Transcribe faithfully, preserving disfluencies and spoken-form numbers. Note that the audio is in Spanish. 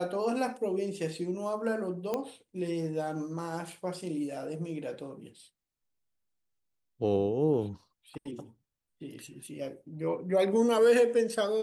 A todas las provincias, si uno habla los dos, le dan más facilidades migratorias. Oh, Sí, sí, sí, sí. Yo, yo alguna vez he pensado